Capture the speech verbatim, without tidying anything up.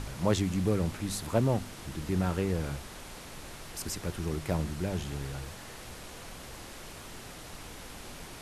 Moi j'ai eu du bol en plus, vraiment, de démarrer, euh, parce que c'est pas toujours le cas en doublage. Euh,